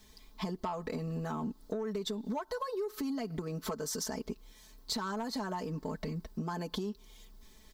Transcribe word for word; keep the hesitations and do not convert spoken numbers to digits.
help out in um, old age home, whatever you feel like doing for the society. Chala chala important. Manaki